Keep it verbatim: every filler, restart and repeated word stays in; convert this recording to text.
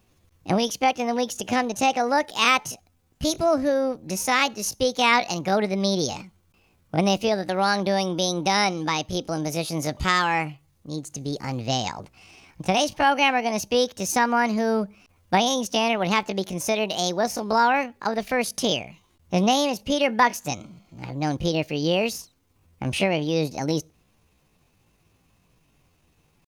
And we expect in the weeks to come to take a look at people who decide to speak out and go to the media when they feel that the wrongdoing being done by people in positions of power needs to be unveiled. In today's program, we're going to speak to someone who, by any standard, would have to be considered a whistleblower of the first tier. His name is Peter Buxton. I've known Peter for years. I'm sure we've used at least